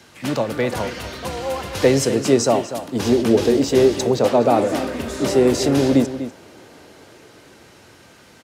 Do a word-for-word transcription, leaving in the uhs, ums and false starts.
舞蹈的 battle、dancer 的介绍，以及我的一些从小到大的一些心路历程。